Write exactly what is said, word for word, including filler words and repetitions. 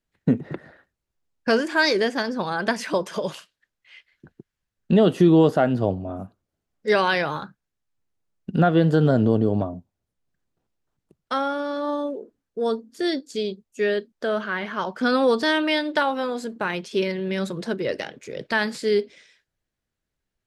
可是他也在三重啊，大桥头。你有去过三重吗？有啊有啊。那边真的很多流氓。呃，我自己觉得还好，可能我在那边大部分都是白天，没有什么特别的感觉。但是